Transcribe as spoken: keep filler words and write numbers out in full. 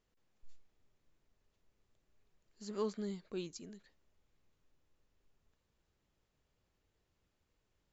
звездный поединок